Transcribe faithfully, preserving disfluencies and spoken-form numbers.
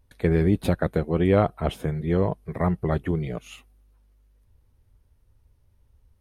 Que de dicha categoría ascendió Rampla Juniors.